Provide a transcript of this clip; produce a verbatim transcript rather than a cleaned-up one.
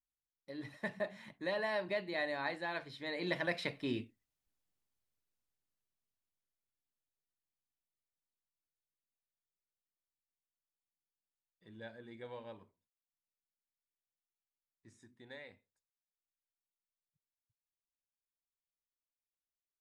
ال- لا لا بجد، يعني عايز اعرف اشمعنى، ايه اللي خلاك شكيت؟ لا، الإجابة غلط. في الستينات.